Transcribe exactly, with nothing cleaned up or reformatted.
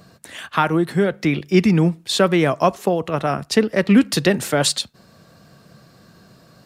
Har du ikke hørt del et endnu, så vil jeg opfordre dig til at lytte til den først.